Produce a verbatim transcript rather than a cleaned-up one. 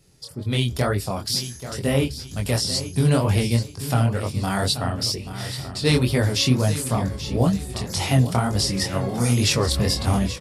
With me, Gary Fox. Today, my guest is Una O'Hagan, the founder of Mars Pharmacy. Today we hear how she went from one to ten pharmacies in a really short space of time.